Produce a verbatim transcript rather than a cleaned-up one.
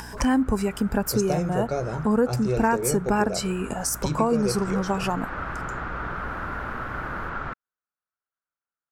tempo, w jakim pracujemy, o rytm pracy bardziej spokojny, zrównoważony.